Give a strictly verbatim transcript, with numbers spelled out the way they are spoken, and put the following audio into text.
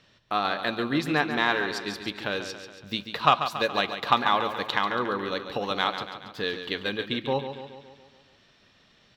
Uh, and the reason that matters is because the cups that like come out of the counter where we like pull them out to, to give them to people,